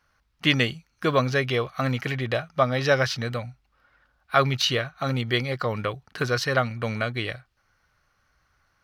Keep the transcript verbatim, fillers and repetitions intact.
दिनै गोबां जायगायाव आंनि क्रेडिटआ बाङाइ जागासिनो दं। आं मिथिया आंनि बेंक एकाउन्टआव थोजासे रां दं ना गैया।